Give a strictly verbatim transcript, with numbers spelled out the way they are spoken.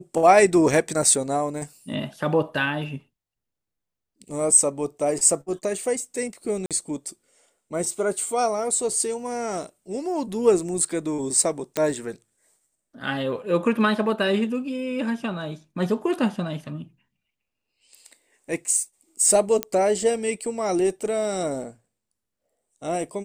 pai do rap nacional, né? É, Sabotagem. Nossa, Sabotagem. Sabotagem faz tempo que eu não escuto. Mas pra te falar, eu só sei uma, uma ou duas músicas do Sabotagem, velho. Ah, eu, eu curto mais Sabotagem do que Racionais. Mas eu curto Racionais também. É que s- Sabotagem é meio que uma letra. Ai, como